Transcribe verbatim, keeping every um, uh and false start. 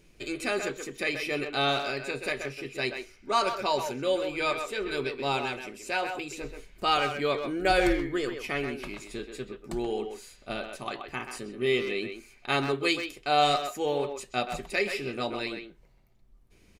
In terms of precipitation, uh, in terms of temperature, I should say, rather cold for northern Europe, still a little bit milder than average in southeastern part of Europe. No real changes to, to the broad uh, type pattern, really. And the week uh, for uh, precipitation anomaly